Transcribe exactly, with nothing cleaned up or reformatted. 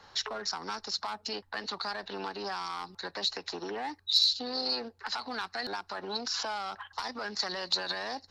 școli sau în alte spații pentru care primăria plătește chirie și fac un apel la părinți să aibă înțelegere